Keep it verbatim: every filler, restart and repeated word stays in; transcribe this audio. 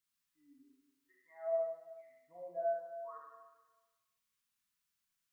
to sit down and join us for